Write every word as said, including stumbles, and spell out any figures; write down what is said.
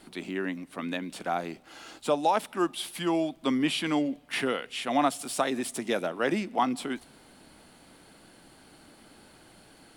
to hearing from them today. So life groups fuel the missional church. I want us to say this together. Ready? One, two.